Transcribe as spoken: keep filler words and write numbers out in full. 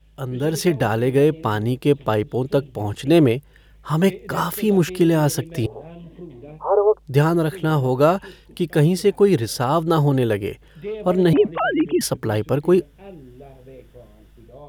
अंदर से डाले गए पानी के पाइपों तक पहुँचने में हमें काफ़ी मुश्किलें आ सकती हैं। हर वक्त ध्यान रखना होगा कि कहीं से कोई रिसाव ना होने लगे और नहीं पानी की सप्लाई पर कोई